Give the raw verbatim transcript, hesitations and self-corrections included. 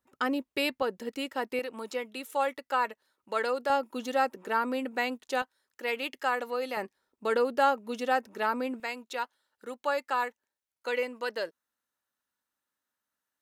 आनी पे पद्दती खातीर म्हजें डिफॉल्ट कार्ड बडौदा गुजरात ग्रामीण बँक च्या क्रेडिट कार्ड वयल्यान बडौदा गुजरात ग्रामीण बँक च्या रुपय कार्ड कडेन बदल.